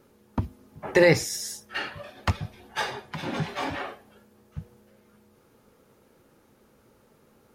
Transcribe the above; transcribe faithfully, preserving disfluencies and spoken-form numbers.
tres.